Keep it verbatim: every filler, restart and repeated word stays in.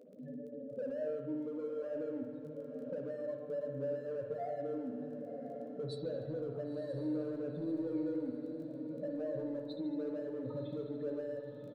فلا يدل من آمنت تبارك ربنا وتعاليت واستغفرك اللهم ونتوب إليك اللهم اقسم لنا من خشيتك ما